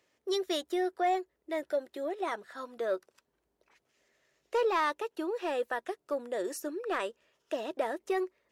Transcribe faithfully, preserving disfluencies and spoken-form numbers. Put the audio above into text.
Nhưng vì chưa quen nên công chúa làm không được. Thế là các chú hề và các cung nữ xúm lại, kẻ đỡ chân,